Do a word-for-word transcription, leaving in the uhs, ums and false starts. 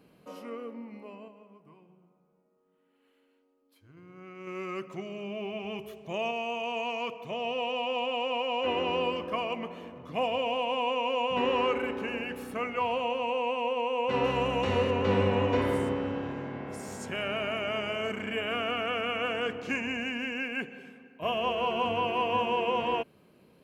Tecut потоком горьких слез все реки